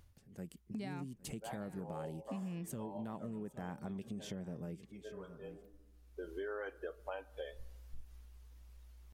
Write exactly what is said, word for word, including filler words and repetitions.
Like, yeah. really take care of your body. Mm-hmm. So not only with that, I'm making sure that, like... The Vera de Plante.